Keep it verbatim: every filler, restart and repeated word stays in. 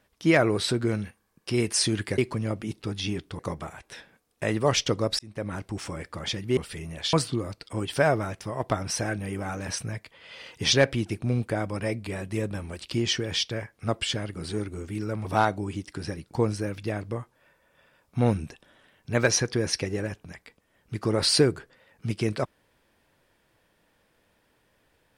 Kiálló szögön két szürke, vékonyabb itt-ott zsírtól kabát. Egy vastagabb, szinte már pufajkas, egy végfényes mozdulat, ahogy felváltva apám szárnyaivá lesznek, és repítik munkába reggel, délben vagy késő este, napsárga zörgő villam a Vágóhíd közeli konzervgyárba. Mondd, nevezhető ez kegyeletnek? Mikor a szög, miként a